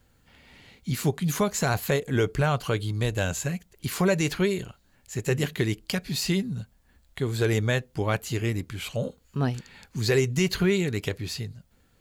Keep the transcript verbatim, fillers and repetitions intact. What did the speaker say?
Il faut qu'une fois que ça a fait le plein, entre guillemets, d'insectes, il faut la détruire. C'est-à-dire que les capucines que vous allez mettre pour attirer les pucerons, oui. vous allez détruire les capucines.